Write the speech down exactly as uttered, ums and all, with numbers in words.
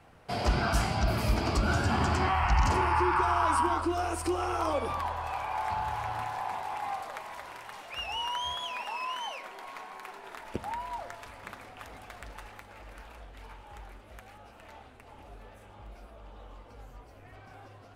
Thank you guys for Glass Cloud!